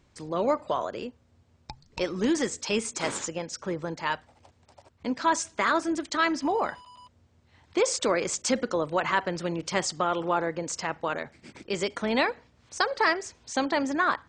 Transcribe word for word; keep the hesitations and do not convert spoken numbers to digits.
It's lower quality, it loses taste tests against Cleveland Tap, and costs thousands of times more. This story is typical of what happens when you test bottled water against tap water. Is it cleaner? Sometimes, sometimes not.